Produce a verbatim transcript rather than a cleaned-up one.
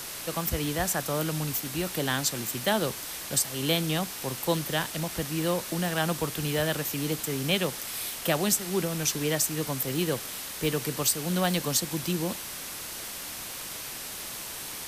concedidas a todos los municipios que la han solicitado. Los aguileños, por contra, hemos perdido una gran oportunidad de recibir este dinero, que a buen seguro nos hubiera sido concedido, pero que por segundo año consecutivo